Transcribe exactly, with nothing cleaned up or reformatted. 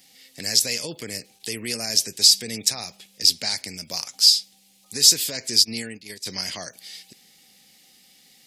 and as they open it, they realize that the spinning top is back in the box. This effect is near and dear to my heart.